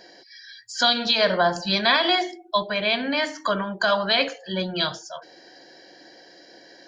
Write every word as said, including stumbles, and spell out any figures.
Son hierbas bienales o perennes con un caudex leñoso.